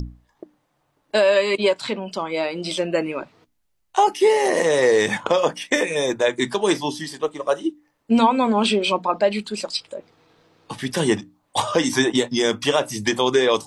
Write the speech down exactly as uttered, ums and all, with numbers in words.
Euh, il y a très longtemps, il y a une dizaine d'années, ouais. Ok, ok. D'ac- et comment ils ont su? C'est toi qui leur as dit? Non, non, non, je- j'en parle pas du tout sur TikTok. Oh putain, il y a, des- il y a, il y a un pirate, il se détendait entre